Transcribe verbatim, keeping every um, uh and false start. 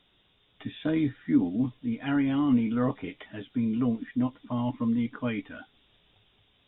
To save fuel, the Ariane rocket has been launched not far from the equator.